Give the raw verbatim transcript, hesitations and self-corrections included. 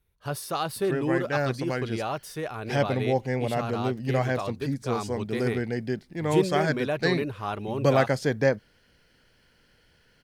حساس نور عقدی خلیات سے آنے والے اشارات کے متعدد کام ہوتے ہیں جن میں میلاٹونن ہارمون کا